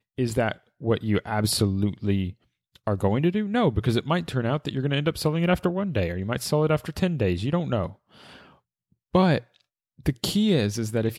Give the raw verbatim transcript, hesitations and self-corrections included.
Is that what you absolutely are going to do? No, because it might turn out that you're going to end up selling it after one day, or you might sell it after ten days. You don't know. But the key is, is that if